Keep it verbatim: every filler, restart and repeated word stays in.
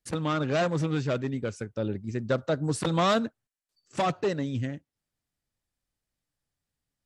मुसलमान गैर मुस्लिम से शादी नहीं कर सकता लड़की से जब तक मुसलमान फाते नहीं हैं।